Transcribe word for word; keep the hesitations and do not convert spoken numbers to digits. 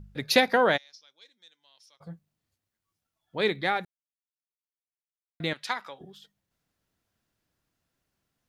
to check her ass. Like, wait a minute, motherfucker. Wait a goddamn tacos.